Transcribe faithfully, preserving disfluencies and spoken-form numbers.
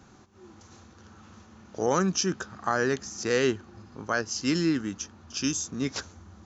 кинчик алексей васильевич чинчик